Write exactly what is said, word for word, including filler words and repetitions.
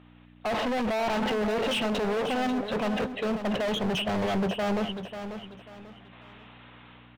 Außerdem war an theoretischen Untersuchungen zur Konzeption von Teilchenbeschleunigern beteiligt.